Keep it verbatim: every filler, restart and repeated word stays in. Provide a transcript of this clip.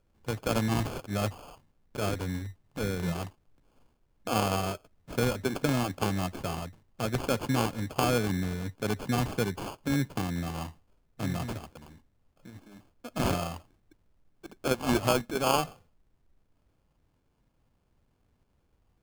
tillsammans laststaden Öla. Uh, so it's still on Panasad. I guess that's not entirely new, but it's not that it's in Pana. I'm not stopping. Uh, have you hugged it off?